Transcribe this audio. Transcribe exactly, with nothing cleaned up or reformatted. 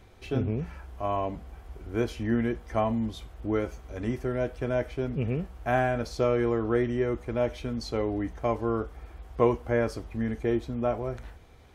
Mm-hmm. um, this unit comes with an Ethernet connection mm-hmm. and a cellular radio connection, so we cover both paths of communication that way?